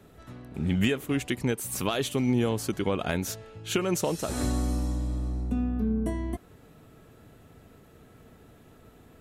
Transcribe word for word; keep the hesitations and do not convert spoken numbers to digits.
Wir frühstücken jetzt zwei Stunden hier auf Südtirol eins. Schönen Sonntag.